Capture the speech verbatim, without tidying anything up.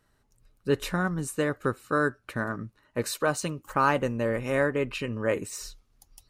The term is their preferred term, expressing pride in their heritage and race.